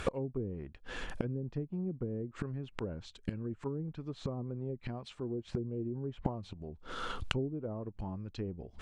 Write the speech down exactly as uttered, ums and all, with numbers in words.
obeyed, and then taking a bag from his breast, and referring to the sum and the accounts for which they made him responsible, pulled it out upon the table.